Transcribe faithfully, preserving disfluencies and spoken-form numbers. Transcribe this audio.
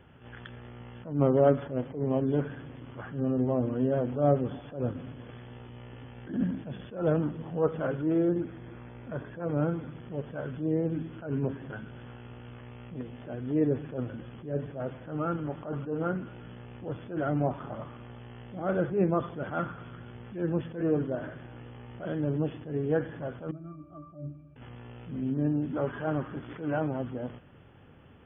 أما بعد، فيقول المؤلف رحمه الله وإياه: باب السلم. السلم هو تعديل الثمن وتعديل المثمن. تعديل الثمن، يدفع الثمن مقدما والسلعة مؤخرة، وهذا فيه مصلحة للمشتري والبائع، فإن المشتري يدفع ثمنا أقل من لو كانت السلعة مؤجلة.